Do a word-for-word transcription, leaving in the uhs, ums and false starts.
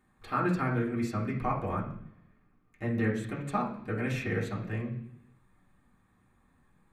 time to time, there's going to be somebody pop on, and they're just going to talk. They're going to share something